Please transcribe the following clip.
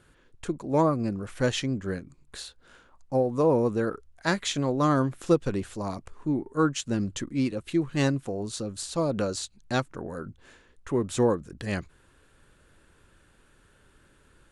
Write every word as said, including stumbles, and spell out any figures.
took long and refreshing drinks, although their action alarmed Flippity-Flop, who urged them to eat a few handfuls of sawdust afterward to absorb the damp.